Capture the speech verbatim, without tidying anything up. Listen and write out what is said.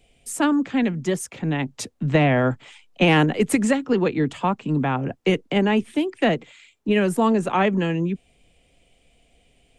some kind of disconnect there. And it's exactly what you're talking about. It, and I think that, you know, as long as I've known, and you